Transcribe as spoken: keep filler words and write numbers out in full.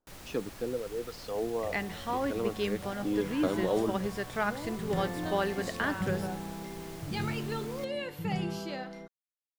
مش هو بيتكلم عن ايه بس هو and how it became one of the reasons for his attraction towards Bollywood actress. Ja, maar ik wil nu een feestje.